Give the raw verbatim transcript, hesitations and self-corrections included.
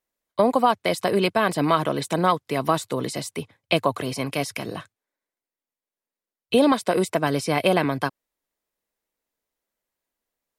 Onko vaatteista ylipäänsä mahdollista nauttia vastuullisesti ekokriisin keskellä? Ilmastoystävällisiä elämäntapoja